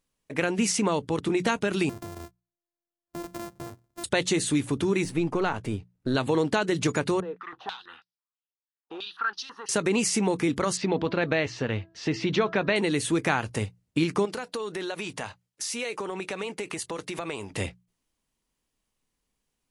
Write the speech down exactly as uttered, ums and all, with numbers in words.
Grandissima opportunità per l'Inter. Specie sui futuri svincolati. La volontà del giocatore è cruciale. Il francese sa benissimo che il prossimo potrebbe essere, se si gioca bene le sue carte, il contratto della vita, sia economicamente che sportivamente.